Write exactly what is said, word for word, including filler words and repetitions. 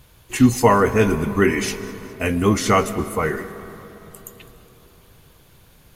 too far ahead of the British, and no shots were fired.